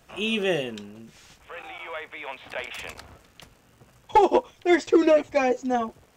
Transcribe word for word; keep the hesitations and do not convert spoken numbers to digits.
Even. Friendly U A V on station. Oh, there's two knife guys now.